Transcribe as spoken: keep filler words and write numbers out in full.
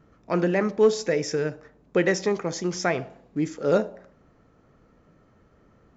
On the lamppost there is a pedestrian crossing sign with a